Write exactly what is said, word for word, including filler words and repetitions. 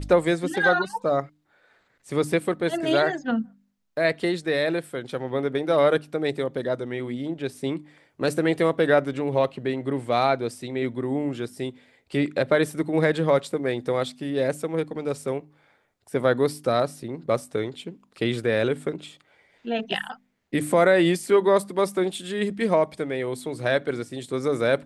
que talvez você vá Não, gostar. Se você for é pesquisar, mesmo. é Cage the Elephant, é uma banda bem da hora que também tem uma pegada meio indie, assim, mas também tem uma pegada de um rock bem groovado, assim, meio grunge, assim, que é parecido com o Red Hot também. Então acho que essa é uma recomendação que você vai gostar, assim, bastante. Cage the Elephant. Legal. E fora isso, eu gosto bastante de hip hop também. Eu ouço uns rappers, assim, de todas as épocas.